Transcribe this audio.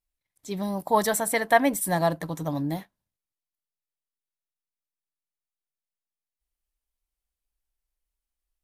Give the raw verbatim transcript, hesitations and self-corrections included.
自分を向上させるためにつながるってことだもんね。